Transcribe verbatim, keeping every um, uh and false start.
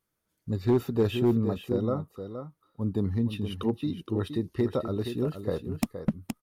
Mit Hilfe der schönen Marcella und dem Hündchen Struppi übersteht Peter alle Schwierigkeiten.